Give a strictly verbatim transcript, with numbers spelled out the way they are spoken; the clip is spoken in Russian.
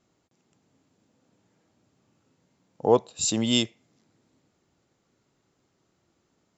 от семьи